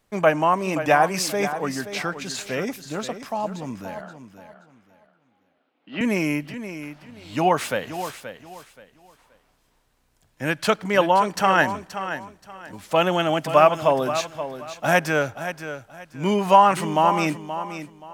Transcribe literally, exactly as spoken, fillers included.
by mommy and daddy's faith or your church's faith, there's a problem there. You need your faith. And it took me a long time. Finally, when I went to Bible college, I had to move on from mommy and